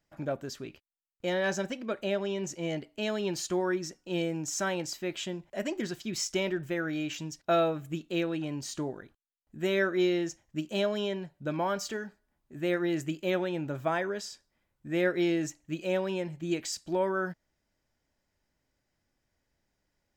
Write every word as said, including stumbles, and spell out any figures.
about this week. And as I'm thinking about aliens and alien stories in science fiction, I think there's a few standard variations of the alien story. There is the alien, the monster. There is the alien, the virus. There is the alien, the explorer.